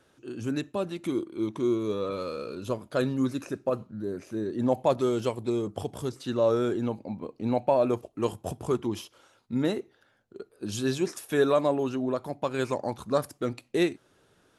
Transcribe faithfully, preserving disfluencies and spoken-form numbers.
Je n'ai pas dit que, euh, que euh, genre Kind Music, c'est pas, c'est- ils n'ont pas de genre de propre style à eux, ils n'ont ils n'ont pas leur, leur propre touche. Mais euh, j'ai juste fait l'analogie ou la comparaison entre Daft Punk et